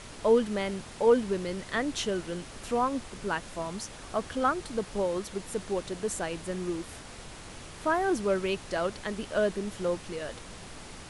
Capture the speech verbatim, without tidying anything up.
Old men, old women, and children thronged the platforms or clung to the poles which supported the sides and roof. Fires were raked out and the earthen floor cleared.